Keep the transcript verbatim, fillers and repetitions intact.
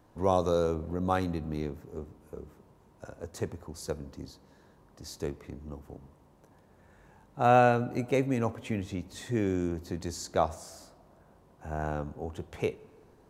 rather reminded me of, of, of a typical seventies dystopian novel. Um, it gave me an opportunity to, to discuss um, or to pit